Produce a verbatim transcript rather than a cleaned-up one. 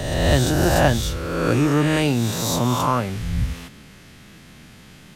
and, and he remained for some time.